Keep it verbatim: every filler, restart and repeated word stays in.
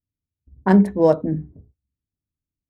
Antworten.